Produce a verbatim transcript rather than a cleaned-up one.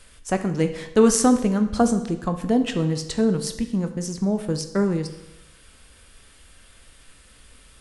Secondly, there was something unpleasantly confidential in his tone of speaking of Missus Morpher's earlier